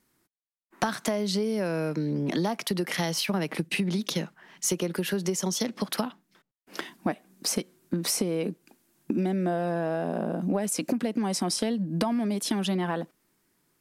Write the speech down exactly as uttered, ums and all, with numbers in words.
partager euh, l'acte de création avec le public, c'est quelque chose d'essentiel pour toi ? Ouais, c'est, c'est même, euh, ouais, c'est complètement essentiel dans mon métier en général.